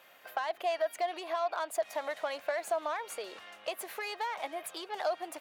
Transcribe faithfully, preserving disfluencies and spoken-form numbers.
five K that's going to be held on September twenty-first on Larmsey. It's a free event, and it's even open to